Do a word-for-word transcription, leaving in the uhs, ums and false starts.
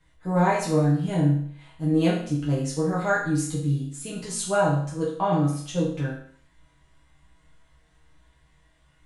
Her eyes were on him, and the empty place where her heart used to be seemed to swell till it almost choked her.